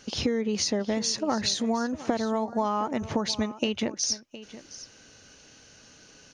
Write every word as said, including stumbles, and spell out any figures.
Security Service are sworn federal law enforcement agents.